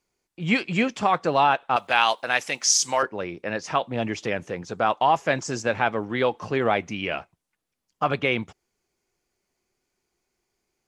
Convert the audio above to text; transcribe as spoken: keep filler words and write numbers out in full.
You, you've talked a lot about, and I think smartly, and it's helped me understand things about offenses that have a real clear idea of a game